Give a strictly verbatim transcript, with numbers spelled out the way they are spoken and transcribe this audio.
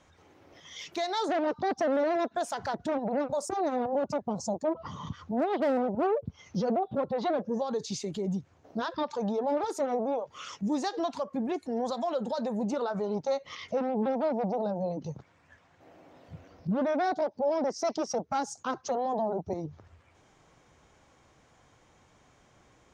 Que nous avons tout amené un sacaton, nous avons parce que moi je dois protéger le pouvoir de Tshisekedi. Hein, entre guillemets, c'est le dire. Vous êtes notre public, nous avons le droit de vous dire la vérité et nous devons vous dire la vérité. Vous devez être au courant de ce qui se passe actuellement dans le pays.